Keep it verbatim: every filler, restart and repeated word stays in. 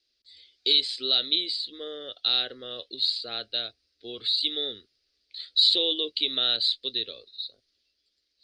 Es la misma arma usada por Simón, solo que más poderosa.